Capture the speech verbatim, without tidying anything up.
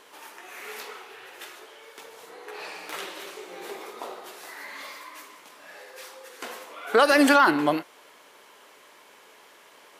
不要担心这个案，我们。